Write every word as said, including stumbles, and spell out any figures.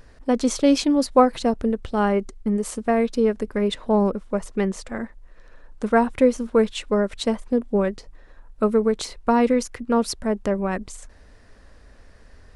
Legislation was worked up and applied in the severity of the Great Hall of Westminster, the rafters of which were of chestnut wood, over which spiders could not spread their webs.